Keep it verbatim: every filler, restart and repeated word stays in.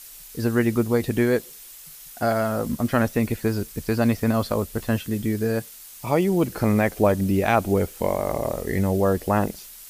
is a really good way to do it. Um, I'm trying to think if there's if there's anything else I would potentially do there. How you would connect like the ad with, uh, you know, where it lands?